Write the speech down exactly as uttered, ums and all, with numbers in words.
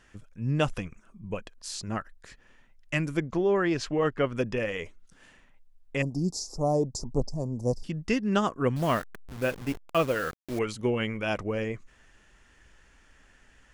nothing but snark, and the glorious work of the day. And each tried to pretend that he did not remark that the other was going that way.